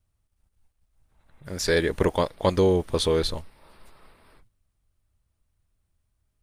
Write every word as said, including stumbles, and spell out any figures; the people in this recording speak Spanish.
En serio, pero cu- ¿cuándo pasó eso?